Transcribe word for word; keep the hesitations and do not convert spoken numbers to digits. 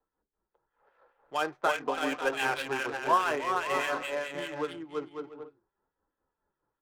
Weinstein believed that Ashley was lying, and he was, he was, was